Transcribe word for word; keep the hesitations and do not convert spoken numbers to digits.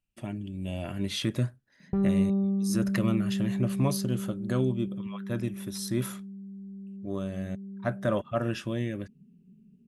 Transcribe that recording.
عن ال- عن الشتاء. آه، بالذات كمان عشان احنا في مصر، فالجو بيبقى معتدل في الصيف، وحتى لو حر شوية بس